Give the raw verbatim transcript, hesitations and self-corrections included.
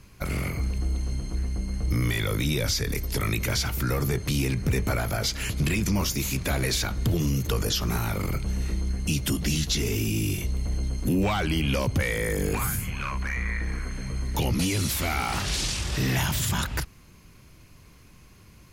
Melodías electrónicas a flor de piel preparadas, ritmos digitales a punto de sonar. Y tu D J, Wally López. Wally López. Comienza la factura.